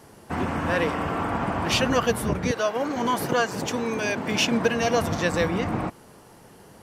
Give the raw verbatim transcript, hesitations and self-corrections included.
بله نشر نخت زورگی داوام اونا سر از چون پیشیم برن الاز جزویه